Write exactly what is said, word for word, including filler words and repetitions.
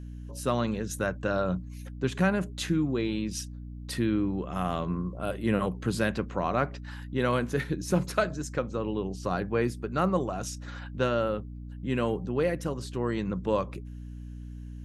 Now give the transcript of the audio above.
selling is that uh, there's kind of two ways to um uh, you know present a product, you know and to, sometimes this comes out a little sideways, but nonetheless the you know the way I tell the story in the book